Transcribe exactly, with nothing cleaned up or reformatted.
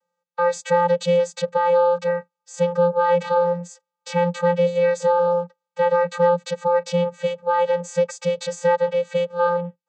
Our strategy is to buy older, single-wide homes, ten to twenty years old, that are twelve to fourteen feet wide and sixty to seventy feet long.